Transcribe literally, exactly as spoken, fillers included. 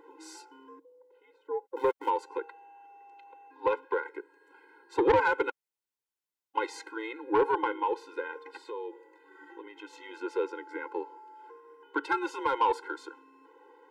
keystroke the left mouse click, left bracket. So what will happen on my screen, wherever my mouse is at, so let me just use this as an example. Pretend this is my mouse cursor.